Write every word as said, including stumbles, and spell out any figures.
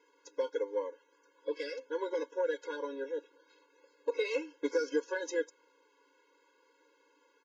It's a bucket of water. Okay. Then we're going to pour that cloud on your head. Okay. Because your friends here...